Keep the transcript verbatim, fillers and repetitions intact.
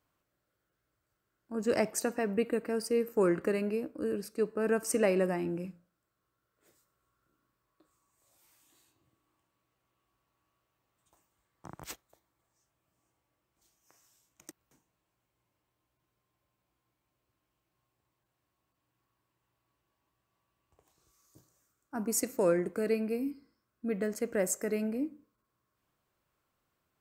और जो extra fabric रखा है उसे फोल्ड करेंगे और उसके ऊपर रफ सिलाई लगाएंगे। अब इसे फोल्ड करेंगे, मिडल से प्रेस करेंगे